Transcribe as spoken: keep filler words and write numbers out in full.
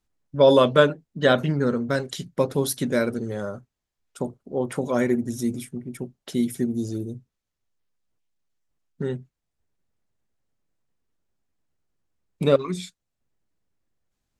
Vallahi ben ya bilmiyorum, ben Kick Buttowski derdim ya. Çok o çok ayrı bir diziydi çünkü çok keyifli bir diziydi. Hı. Ne olmuş?